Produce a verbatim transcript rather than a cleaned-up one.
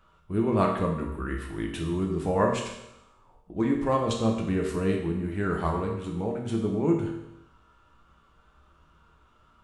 We will not come to grief, we two, in the forest. Will you promise not to be afraid when you hear howlings and moanings in the wood?"